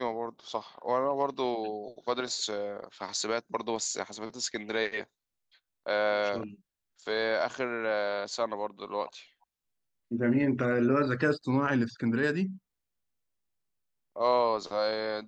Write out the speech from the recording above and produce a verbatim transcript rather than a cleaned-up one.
ايوه برضه صح، وانا برضه بدرس آه، في حاسبات برضه، بس حاسبات اسكندريه. ما شاء آه، الله. في اخر آه، سنه برضه دلوقتي. جميل، انت اللي هو الذكاء الاصطناعي اللي في اسكندريه دي؟ اه زي